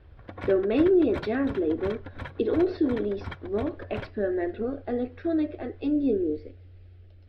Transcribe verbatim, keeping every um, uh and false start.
Though mainly a jazz label, it also released rock, experimental, electronic and Indian music.